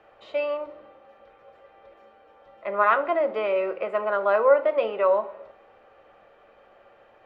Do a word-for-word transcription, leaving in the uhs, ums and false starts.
machine. And what I'm going to do is I'm going to lower the needle